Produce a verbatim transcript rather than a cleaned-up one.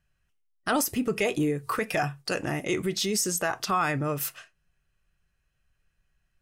And also people get you quicker, don't they? It reduces that time of